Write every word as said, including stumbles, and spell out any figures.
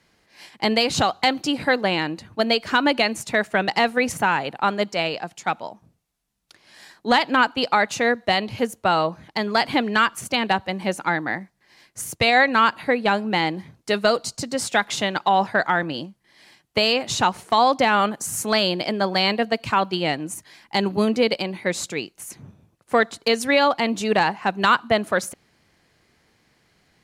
And they shall empty her land when they come against her from every side on the day of trouble. Let not the archer bend his bow, and let him not stand up in his armor. Spare not her young men, devote to destruction all her army. They shall fall down slain in the land of the Chaldeans, and wounded in her streets. For Israel and Judah have not been forsaken